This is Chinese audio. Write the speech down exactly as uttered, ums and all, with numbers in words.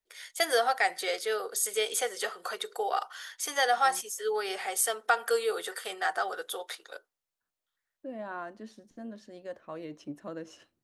这样子的话，感觉就时间一下子就很快就过了。现在的话，其实我也还剩半个月，我就可以拿到我的作品了。对啊，就是真的是一个陶冶情操的